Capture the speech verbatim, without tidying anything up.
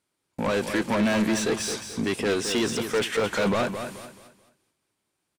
Why three point nine V six? Because he is the first truck I bought.